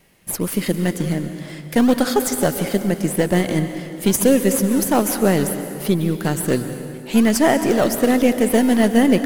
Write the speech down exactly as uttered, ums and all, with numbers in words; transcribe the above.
وفي خدمتهم كمتخصصة في خدمة الزبائن في سيرفيس نيو ساوث ويلز في نيوكاسل. حين جاءت إلى أستراليا تزامن ذلك